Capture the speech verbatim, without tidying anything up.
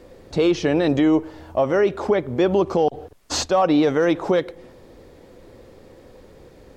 and do a very quick biblical study, a very quick